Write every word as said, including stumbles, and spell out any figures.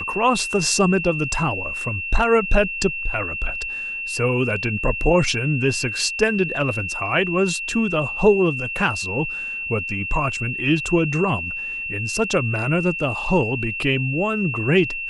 across the summit of the tower from parapet to parapet, so that in proportion this extended elephant's hide was to the whole of the castle what the parchment is to a drum, in such a manner that the whole became one great